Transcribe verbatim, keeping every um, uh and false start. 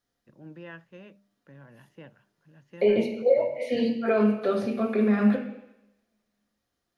Un viaje, pero a la sierra, a la sierra de Espero Cochabamba. que sí pronto, sí, porque me han